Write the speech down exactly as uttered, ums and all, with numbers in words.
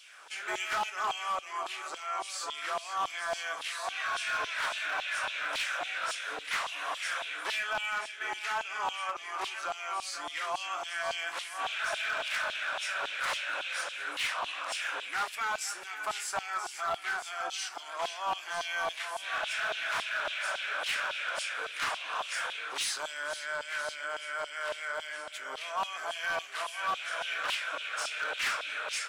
نفس نفسم همه عشقانه حسین تو راهه